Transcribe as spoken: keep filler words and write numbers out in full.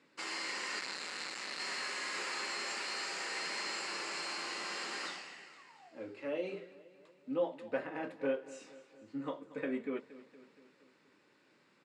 Okay, not bad, but not very good.